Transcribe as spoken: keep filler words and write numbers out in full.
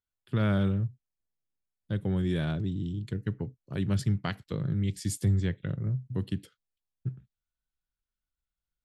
Claro, la comodidad y creo que po- hay más impacto en mi existencia, creo, ¿no? Un poquito.